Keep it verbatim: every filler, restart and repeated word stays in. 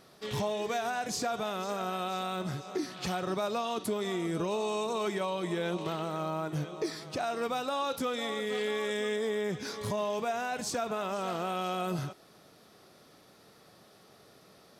خواب هر شبم کربلا تویی رویای من، کربلا تویی خواب هر شبم.